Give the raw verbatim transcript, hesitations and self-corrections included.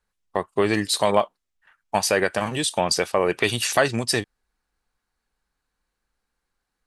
Qualquer coisa ele descola- consegue até um desconto. Você fala ali, porque a gente faz muito serviço.